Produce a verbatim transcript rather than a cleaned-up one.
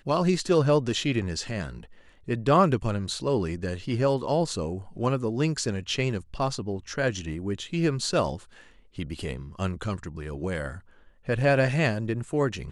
While he still held the sheet in his hand, it dawned upon him slowly that he held also one of the links in a chain of possible tragedy which he himself, he became uncomfortably aware, had had a hand in forging.